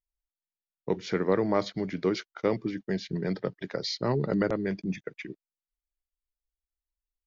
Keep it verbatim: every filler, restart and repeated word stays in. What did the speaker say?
Observar o máximo de dois campos de conhecimento da aplicação é meramente indicativo.